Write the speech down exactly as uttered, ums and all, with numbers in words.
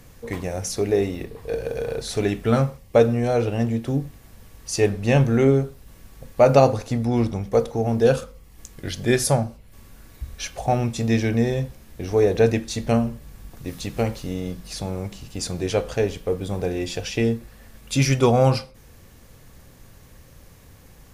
qu'il y a un soleil, euh, soleil plein, pas de nuages, rien du tout, ciel bien bleu, pas d'arbres qui bougent, donc pas de courant d'air. Je descends, je prends mon petit déjeuner, je vois il y a déjà des petits pains, des petits pains qui, qui, sont, qui, qui sont déjà prêts, j'ai pas besoin d'aller les chercher. Petit jus d'orange.